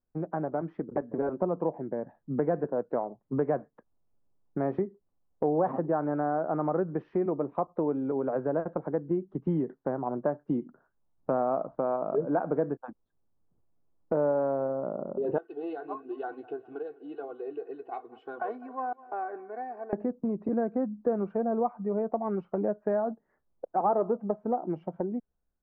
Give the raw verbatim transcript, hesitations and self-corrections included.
انا بمشي بجد بجد، انت لا تروح امبارح بجد، تعبت يا عمر بجد. ماشي. وواحد يعني انا انا مريت بالشيل وبالحط وال- والعزلات والحاجات دي كتير، فاهم، عملتها كتير. ف... ف لا بجد تعبت. أه... هي تعبت بايه يعني؟ يعني كانت المرايه تقيله ولا ايه اللي إيه اللي تعبك؟ مش فاهم برضه. ايوه، المرايه هلكتني تقيله جدا وشايلها لوحدي، وهي طبعا مش خليها تساعد. عرضت بس لا مش هخليك.